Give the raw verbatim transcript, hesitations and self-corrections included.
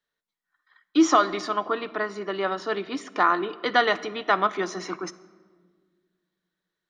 I soldi sono quelli presi dagli evasori fiscali e dalle attività mafiose sequestrate.